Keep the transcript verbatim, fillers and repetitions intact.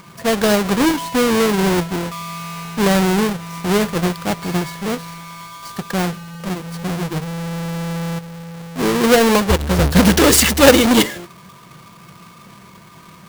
Слагая грустную мелодию, на мне снегом каплями слез стакан полиции ведет. Я не могу отказаться от этого стихотворения.